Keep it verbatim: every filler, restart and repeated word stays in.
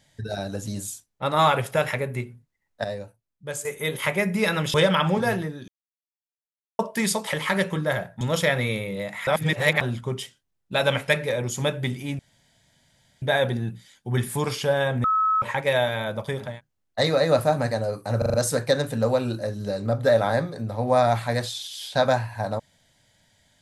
كده لذيذ. انا اه عرفتها الحاجات دي. ايوه. بس الحاجات دي انا مش، وهي معموله لل- تغطي سطح الحاجه كلها، مناش يعني هتعرف منها على الكوتش. لا ده محتاج رسومات بالايد بقى بال... وبالفرشه من حاجه دقيقه يعني. ايوه ايوه فاهمك. انا انا بس بتكلم في اللي هو ال- ال- المبدأ العام ان هو حاجه شبه